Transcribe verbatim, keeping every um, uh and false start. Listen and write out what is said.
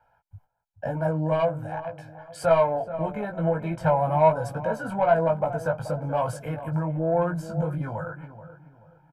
And I love that. So we'll get into more detail on all this, but this is what I love about this episode the most. It, it rewards the viewer.